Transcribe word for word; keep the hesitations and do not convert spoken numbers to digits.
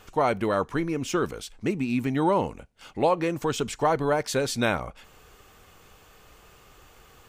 Subscribe to our premium service, maybe even your own. Log in for subscriber access now.